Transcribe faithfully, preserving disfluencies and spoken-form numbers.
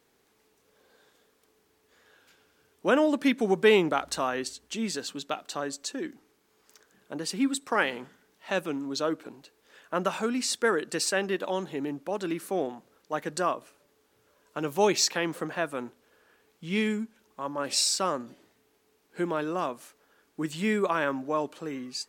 When all the people were being baptized, Jesus was baptized too. And as he was praying, heaven was opened, and the Holy Spirit descended on him in bodily form, like a dove. And a voice came from heaven, "You are my Son, whom I love. With you I am well pleased."